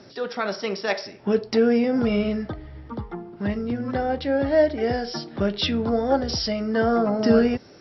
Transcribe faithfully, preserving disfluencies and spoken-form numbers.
Still trying to sing sexy. What do you mean when you nod your head yes, but you wanna say no? Do you?